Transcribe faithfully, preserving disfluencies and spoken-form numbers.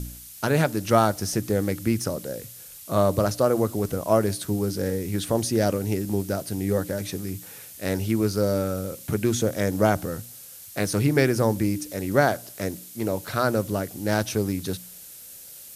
I didn't have the drive to sit there and make beats all day. Uh, but I started working with an artist who was a, he was from Seattle and he had moved out to New York actually. And he was a producer and rapper. And so he made his own beats and he rapped and, you know, kind of like naturally just